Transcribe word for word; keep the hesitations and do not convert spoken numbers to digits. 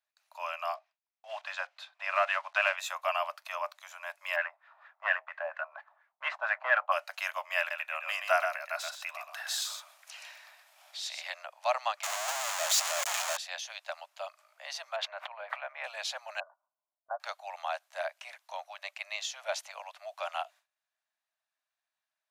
aikoina uutiset, niin radio- kuin televisiokanavatkin ovat kysyneet mieli, mielipiteitänne. Mistä se kertoo, että kirkon mielipide on niin tärkeä tässä tilanteessa? Siihen varmaankin on erilaisia syitä, mutta ensimmäisenä tulee kyllä mieleen semmoinen näkökulma, että kirkko on kuitenkin niin syvästi ollut mukana